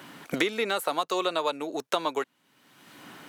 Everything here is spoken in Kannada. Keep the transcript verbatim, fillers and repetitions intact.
ಬಿಲ್ಲಿನ ಸಮತೋಲನವನ್ನು ಉತ್ತಮಗೊಳಿಸಿ